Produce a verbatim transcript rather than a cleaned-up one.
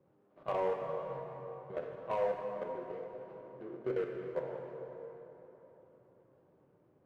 how, like how are you going to do everything for